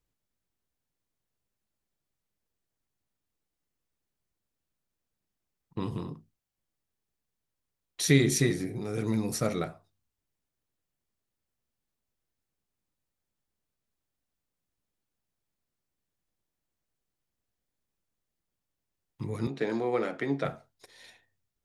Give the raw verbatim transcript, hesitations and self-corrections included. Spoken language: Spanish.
Ujú. Sí, sí, sí, no desmenuzarla. Bueno, tiene muy buena pinta.